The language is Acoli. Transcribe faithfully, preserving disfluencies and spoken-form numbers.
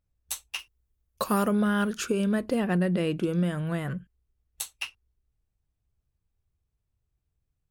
Kotomaro cwer matek adada i dwe me angwen.